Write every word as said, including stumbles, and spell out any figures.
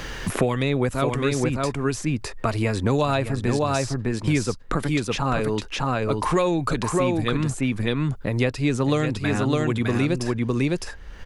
For me without for me receipt. without a receipt. But he has no eye for business. No eye for business. He is a perfect he is a child. Perfect child. A crow could a deceive crow him. Could deceive him. And yet he is a learned man. He is a learned Would you man. believe it? Would you believe it?